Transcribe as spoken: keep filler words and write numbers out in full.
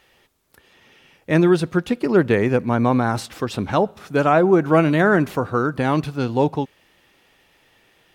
And there was a particular day that my mom asked for some help, that I would run an errand for her down to the local